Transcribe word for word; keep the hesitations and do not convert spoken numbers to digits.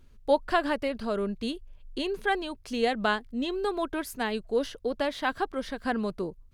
পক্ষাঘাতের ধরনটি ইনফ্রানিউক্লিয়ার বা নিম্ন মোটর স্নায়ুকোষ ও তার শাখা প্রশাখার মতো।